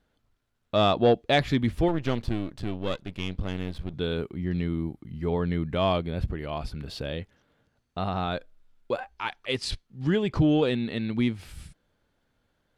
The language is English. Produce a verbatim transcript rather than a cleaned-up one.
Uh, well, actually, before we jump to, to what the game plan is with the your new your new dog, that's pretty awesome to say. Uh, well, I, it's really cool, and, and we've